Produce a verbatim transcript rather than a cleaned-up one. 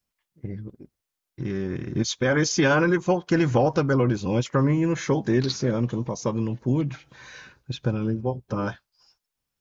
E eu espero esse ano ele vol- que ele volta a Belo Horizonte para mim ir no show dele esse ano, que ano passado eu não pude. Tô esperando ele voltar.